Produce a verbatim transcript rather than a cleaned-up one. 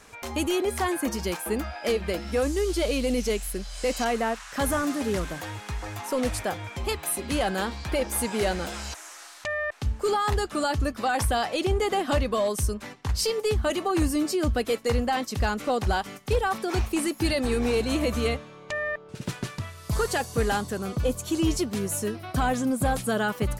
Hediyeni sen seçeceksin, evde gönlünce eğleneceksin. Detaylar Kazandı Rio'da. Sonuçta hepsi bir yana, Pepsi bir yana. Kulağında kulaklık varsa elinde de Haribo olsun. Şimdi Haribo yüzüncü yıl paketlerinden çıkan kodla bir haftalık Fizi Premium üyeliği hediye. Koçak Pırlanta'nın etkileyici büyüsü tarzınıza zarafet